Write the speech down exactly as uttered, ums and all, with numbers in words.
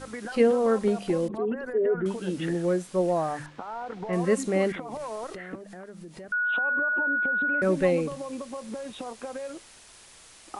Kill or be killed, eat or be eaten was the law, and this man down out of the depths obeyed.